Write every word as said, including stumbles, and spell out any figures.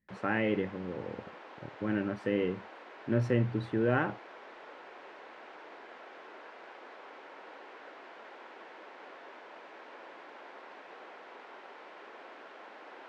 Buenos Aires o, o, bueno, no sé, no sé, en tu ciudad.